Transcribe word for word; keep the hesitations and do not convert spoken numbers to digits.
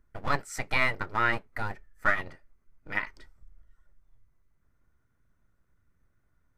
once again by my good friend, Matt.